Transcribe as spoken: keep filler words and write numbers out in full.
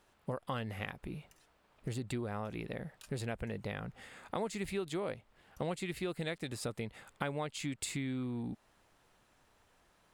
or unhappy. There's a duality there. There's an up and a down. I want you to feel joy. I want you to feel connected to something. I want you to